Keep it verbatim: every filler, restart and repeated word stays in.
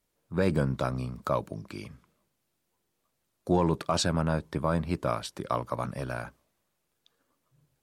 Weigandangin kaupunkiin. Kuollut asema näytti vain hitaasti alkavan elää.